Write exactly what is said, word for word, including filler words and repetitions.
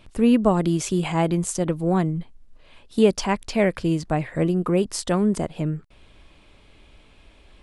Three bodies he had instead of one. He attacked Heracles by hurling great stones at him.